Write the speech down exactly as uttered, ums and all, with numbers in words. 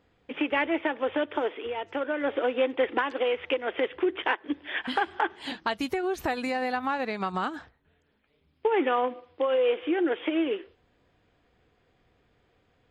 Felicidades a vosotros y a todos los oyentes madres que nos escuchan. ¿A ti te gusta el Día de la Madre, mamá? Bueno, pues yo no sé.